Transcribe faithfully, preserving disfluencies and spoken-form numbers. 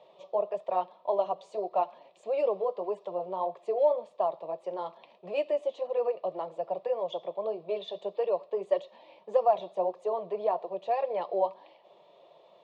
оркестра Олега Псюка. Свою роботу виставив на аукціон. Стартова ціна – дві тисячі гривень, однак за картину вже пропонують більше чотирьох тисяч. Завершиться аукціон дев'ятого червня о